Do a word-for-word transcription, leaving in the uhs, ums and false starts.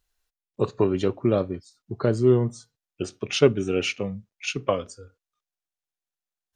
odpowiedział kulawiec, ukazując, bez potrzeby zresztą, trzy palce.